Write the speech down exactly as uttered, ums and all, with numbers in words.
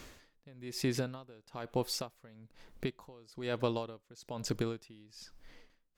then this is another type of suffering because we have a lot of responsibilities.